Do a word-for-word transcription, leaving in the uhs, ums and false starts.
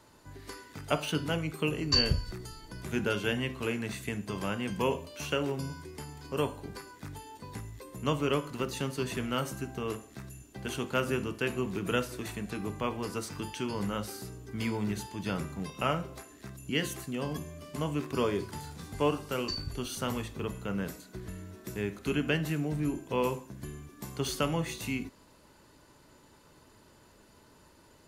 A przed nami kolejne wydarzenie, kolejne świętowanie, bo przełom roku. Nowy rok dwa tysiące osiemnasty to też okazja do tego, by Bractwo Świętego Pawła zaskoczyło nas miłą niespodzianką, a jest nią nowy projekt, portal tożsamość kropka net, który będzie mówił o tożsamości